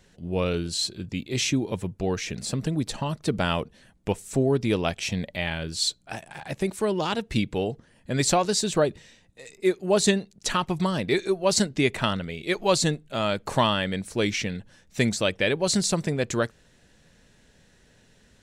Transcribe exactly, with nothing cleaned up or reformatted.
was the issue of abortion, something we talked about before the election as, I, I think for a lot of people, and they saw this as right, it wasn't top of mind. It, it wasn't the economy. It wasn't uh, crime, inflation, things like that. It wasn't something that direct.